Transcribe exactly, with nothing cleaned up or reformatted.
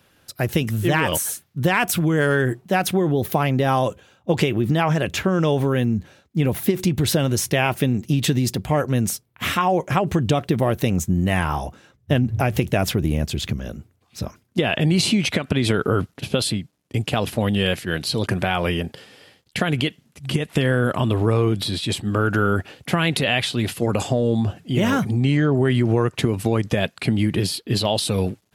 I think that's that's where that's where we'll find out. Okay, we've now had a turnover in, you know, fifty percent of the staff in each of these departments. How how productive are things now? And I think that's where the answers come in. So yeah, and these huge companies are, are especially in California, if you're in Silicon Valley, and trying to get get there on the roads is just murder. Trying to actually afford a home, you yeah. know, near where you work to avoid that commute is is also